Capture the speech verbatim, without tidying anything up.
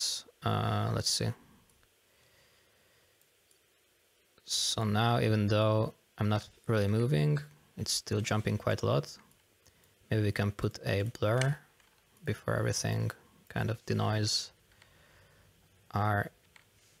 Uh, let's see. So now, even though I'm not really moving, it's still jumping quite a lot. Maybe we can put a blur before everything, kind of denoise our